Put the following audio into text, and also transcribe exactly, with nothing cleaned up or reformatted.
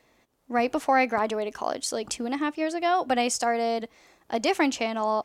right before I graduated college, so like two and a half years ago, but I started a different channel